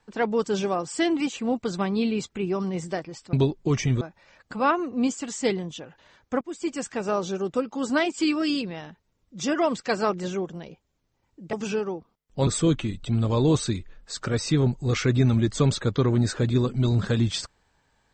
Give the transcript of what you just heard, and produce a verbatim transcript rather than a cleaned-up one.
от работы жевал сэндвич, ему позвонили из приемной издательства. Был очень... «К вам, мистер Селлинджер». «Пропустите», — сказал Жиру, — «только узнайте его имя». «Джером», — сказал дежурный. «Да в Жиру». Он высокий, темноволосый, с красивым лошадиным лицом, с которого не сходило меланхолическое.